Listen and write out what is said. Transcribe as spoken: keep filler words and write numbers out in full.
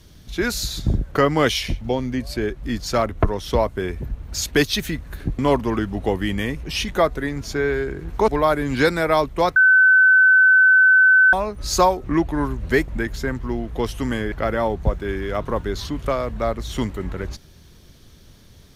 Știți? Cămăși, bondițe, ițari, prosoape, specific nordului Bucovinei și catrințe, copulare în general, toate sau lucruri vechi, de exemplu costume care au poate aproape suta, dar sunt întreți.